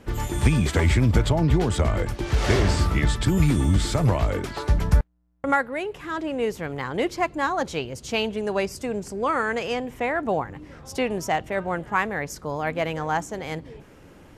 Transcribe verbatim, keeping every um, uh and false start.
The station that's on your side. This is two News Sunrise. From our Greene County newsroom now, new technology is changing the way students learn in Fairborn. Students at Fairborn Primary School are getting a lesson in